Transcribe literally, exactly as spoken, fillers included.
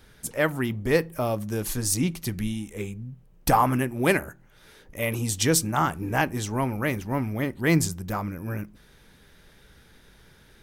every bit of the physique to be a dominant winner, and he's just not, and that is Roman Reigns. Roman Reigns is the dominant winner.